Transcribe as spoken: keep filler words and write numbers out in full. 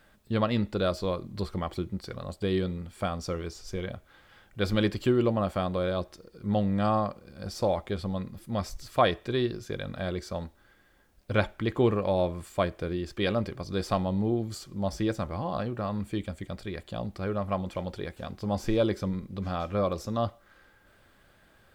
Gör man inte det så då ska man absolut inte se den. Alltså, det är ju en fanservice-serie. Det som är lite kul om man är fan då är att många saker som man mest fighter i serien är liksom replikor av fighter i spelen typ. Alltså det är samma moves. Man ser till exempel, ja, här gjorde han fyrkant, fyrkant, trekant. Här gjorde han framåt, framåt, trekant. Så man ser liksom de här rörelserna